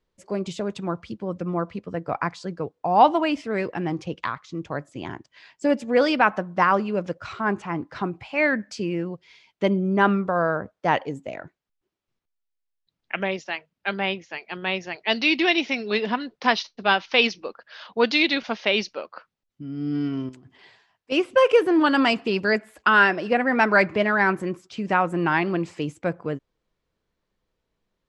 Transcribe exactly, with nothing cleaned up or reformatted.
going to show it to more people, the more people that go actually go all the way through and then take action towards the end. So it's really about the value of the content compared to the number that is there. Amazing, amazing, amazing. And do you do anything? We haven't touched about Facebook. What do you do for Facebook? Mm. Facebook isn't one of my favorites. Um, you got to remember, I've been around since two thousand nine when Facebook was